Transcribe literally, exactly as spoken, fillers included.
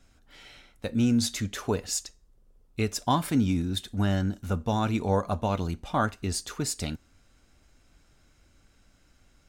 that means to twist. It's often used when the body or a bodily part is twisting.